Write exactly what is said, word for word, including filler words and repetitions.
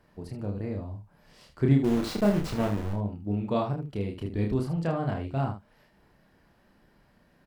생각을 해요. 그리고 시간이 지나면 몸과 함께 이렇게 뇌도 성장한 아이가